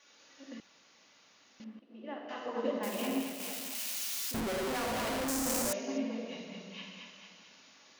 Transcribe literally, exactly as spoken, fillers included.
Nghĩ là qua câu chuyện này em, em nhớ theo em